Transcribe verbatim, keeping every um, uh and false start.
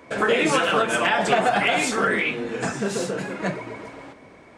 Anyone that looks happy is angry.